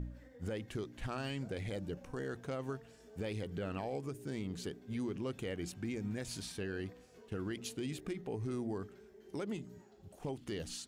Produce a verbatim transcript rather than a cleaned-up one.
They took time, they had their prayer cover, they had done all the things that you would look at as being necessary to reach these people who were, let me quote this,